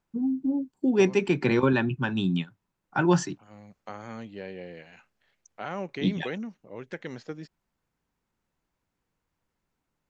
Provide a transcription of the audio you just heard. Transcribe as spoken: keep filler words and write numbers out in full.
Un, un juguete que creó la misma niña. Algo así. Ah, ah, ya, ya, ya. Ah, ok, Y ya. bueno, ahorita que me estás diciendo,